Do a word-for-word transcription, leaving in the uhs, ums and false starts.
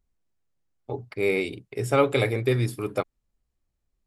Ok, es algo que la gente disfruta.